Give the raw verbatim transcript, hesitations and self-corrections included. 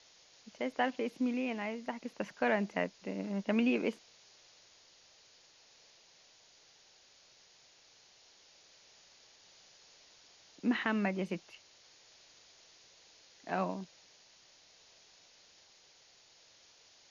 انت عايز تعرفي اسمي ليه؟ انا عايز احجز تذكرة. انت هت- هتعملي ايه باسمي؟ محمد يا ستي. اه.